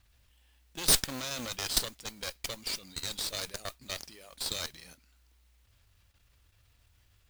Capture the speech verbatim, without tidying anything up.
This commandment is something that comes from the inside out, not the outside in.